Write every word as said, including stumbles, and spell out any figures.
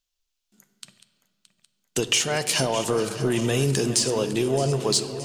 The track, however, remained until a new one was